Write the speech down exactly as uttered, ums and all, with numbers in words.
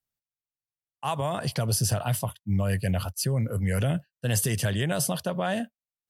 Aber ich glaube, es ist halt einfach eine neue Generation irgendwie, oder? Dann ist der Italiener ist noch dabei.